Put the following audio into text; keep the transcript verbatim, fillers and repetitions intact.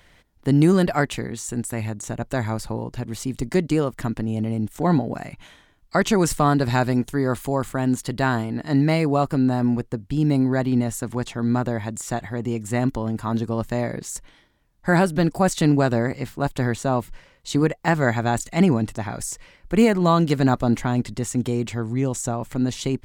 The Newland Archers, since they had set up their household, had received a good deal of company in an informal way. Archer was fond of having three or four friends to dine, and May welcomed them with the beaming readiness of which her mother had set her the example in conjugal affairs. Her husband questioned whether, if left to herself, she would ever have asked anyone to the house, but he had long given up on trying to disengage her real self from the shape